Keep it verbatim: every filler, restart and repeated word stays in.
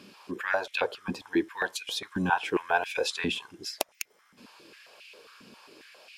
comprise documented reports of supernatural manifestations.